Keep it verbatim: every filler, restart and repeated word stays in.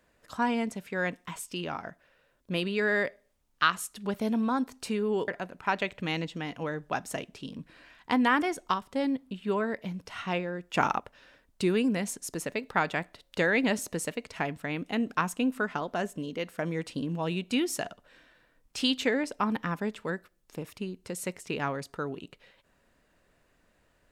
clients, if you're an S D R, maybe you're asked within a month to the project management or website team. And that is often your entire job, doing this specific project during a specific time frame and asking for help as needed from your team while you do so. Teachers on average work fifty to sixty hours per week.